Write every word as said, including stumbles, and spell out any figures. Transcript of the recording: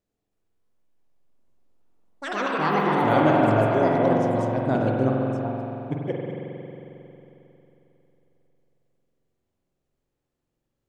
يا عم احنا على قدنا خالص، مساحتنا على قدنا خالص يا عم.